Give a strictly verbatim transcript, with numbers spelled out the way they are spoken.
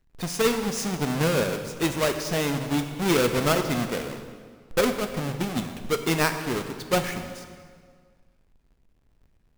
To say we see the nerves is like saying we hear the nightingale. Both are convenient but inaccurate expressions.